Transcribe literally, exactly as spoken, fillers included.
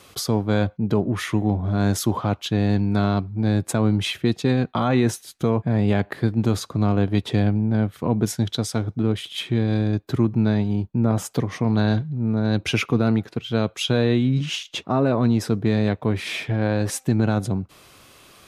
psowe do uszu słuchaczy na całym świecie, a jest to, jak doskonale wiecie, w obecnych czasach dość trudne i nastroszone przeszkodami, które trzeba przejść, ale oni sobie jakoś z tym radzą.